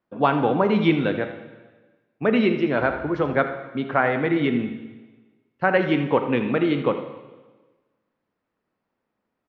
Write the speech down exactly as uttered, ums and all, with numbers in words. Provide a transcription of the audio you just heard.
วันบอกไม่ได้ยินเหรอครับไม่ได้ยินจริงเหรอครับคุณผู้ชมครับมีใครไม่ได้ยินถ้าได้ยินกดหนึ่งไม่ได้ยินกด